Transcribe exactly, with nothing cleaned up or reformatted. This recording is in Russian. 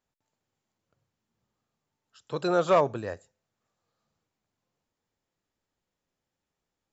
что ты нажал блядь